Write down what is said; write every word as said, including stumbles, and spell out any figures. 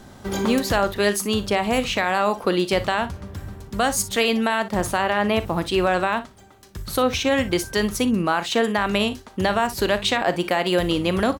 New south વેલ્સની જાહેર શાળાઓ ખુલી જતાં બસ ટ્રેનમાં ધસારાને પહોંચી વળવા સોશિયલ ડિસ્ટન્સિંગ માર્શલ નામે નવા સુરક્ષા અધિકારીઓની નિમણૂક.